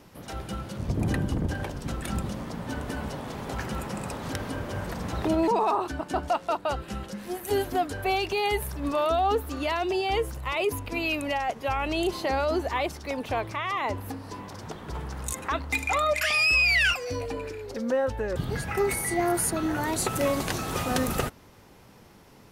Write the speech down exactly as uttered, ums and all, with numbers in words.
Whoa! This is the biggest, most yummiest ice cream that Johnny Show's ice cream truck has. I'm, oh man! It melted. Let's go sell some ice cream.